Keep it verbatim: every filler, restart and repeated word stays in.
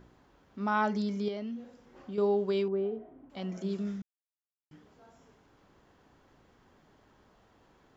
Mah Li Lian, Yeo Wei Wei, and Lim